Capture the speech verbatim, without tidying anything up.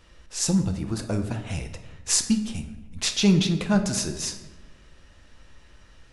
Somebody was overhead, speaking, exchanging courtesies.